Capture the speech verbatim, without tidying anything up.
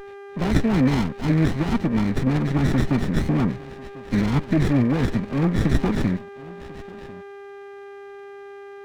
That's why now I use RocketMan to manage my subscriptions for me. The app gives me a list of all the subscriptions